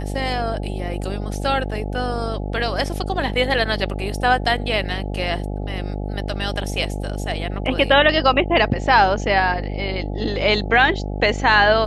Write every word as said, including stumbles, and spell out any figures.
paseo y ahí comimos torta y todo, pero eso fue como a las diez de la noche porque yo estaba tan llena que me, me tomé otra siesta, o sea, ya no podía. Es que todo lo que comiste era pesado, o sea, el, el brunch pesado